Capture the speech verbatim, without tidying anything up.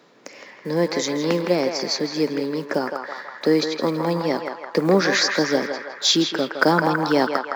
Но это же не является судебной никак. То есть он маньяк. Ты можешь сказать? Чика К маньяк.